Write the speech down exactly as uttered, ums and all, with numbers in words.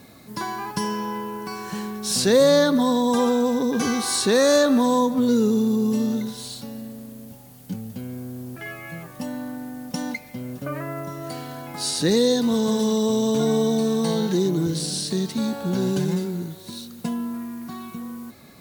Same old, same old blues. Same old inner city blues.